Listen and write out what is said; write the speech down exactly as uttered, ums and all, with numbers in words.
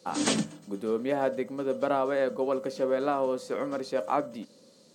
gudoomiyaha degmada Baraawe ee gobolka Shabeellaha Hoose Cumar Sheekh Cabdi